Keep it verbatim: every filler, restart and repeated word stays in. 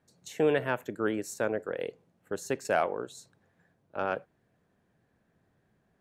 two and a half degrees centigrade for six hours. Uh,